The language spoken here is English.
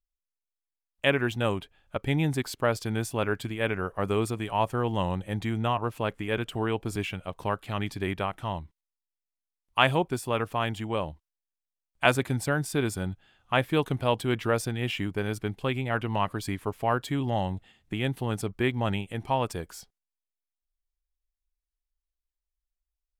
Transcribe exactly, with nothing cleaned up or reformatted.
Editor's note: opinions expressed in this letter to the editor are those of the author alone and do not reflect the editorial position of Clark County Today dot com. I hope this letter finds you well. As a concerned citizen, I feel compelled to address an issue that has been plaguing our democracy for far too long: the influence of big money in politics.